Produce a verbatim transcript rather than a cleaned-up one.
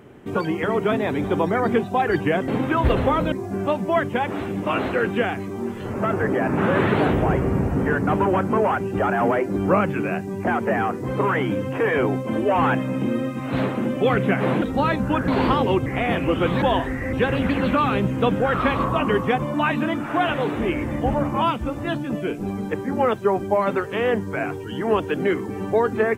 So the aerodynamics of America's fighter jet, still the farthest of Vortex Thunderjet. Thunderjet, clear for that flight. You're number one for launch, John Elway. Roger that. Countdown, three, two, one. Vortex, flying foot through hollowed and with a small jet engine design, the Vortex Thunderjet flies at incredible speed over awesome distances. If you want to throw farther and faster, you want the new Vortex